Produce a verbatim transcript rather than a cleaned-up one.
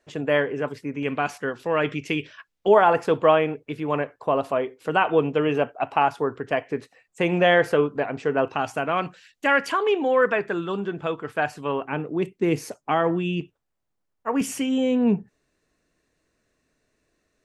mentioned there is obviously the ambassador for I P T, or Alex O'Brien, if you want to qualify for that one. There is a, a password protected thing there, so I'm sure they'll pass that on. Dara, tell me more about the London Poker Festival, and with this, are we are we seeing